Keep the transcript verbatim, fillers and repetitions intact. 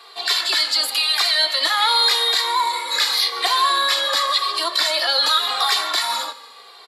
You just can't help it, no, no, you play along.